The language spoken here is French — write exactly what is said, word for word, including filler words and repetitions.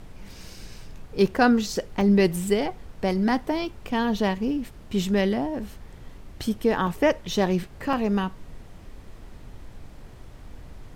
Et comme je, elle me disait, ben, le matin, quand j'arrive, puis je me lève, puis qu'en fait, j'arrive carrément